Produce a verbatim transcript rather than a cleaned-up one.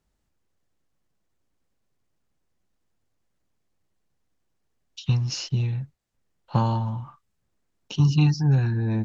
天蝎，哦，天蝎是